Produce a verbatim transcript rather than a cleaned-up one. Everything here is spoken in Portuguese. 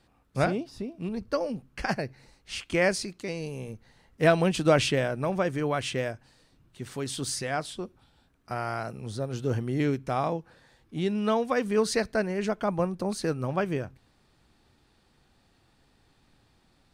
Né? Sim, sim. Então, cara, esquece quem é amante do axé. Não vai ver o axé que foi sucesso ah, nos anos dois mil e tal, e não vai ver o sertanejo acabando tão cedo. Não vai ver.